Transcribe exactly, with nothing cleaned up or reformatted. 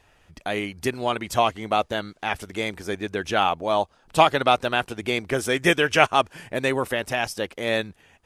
I didn't want to be talking about them after the game because they did their job. Well, I'm talking about them after the game because they did their job, and they were fantastic. And